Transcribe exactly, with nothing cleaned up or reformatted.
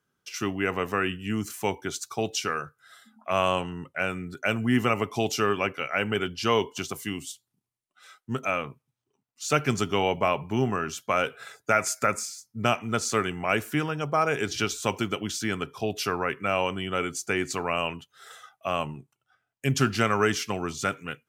true. We have a very youth-focused culture. Um, and and we even have a culture, like I made a joke just a few uh, seconds ago about boomers, but that's that's not necessarily my feeling about it. It's just something that we see in the culture right now in the United States around um, intergenerational resentment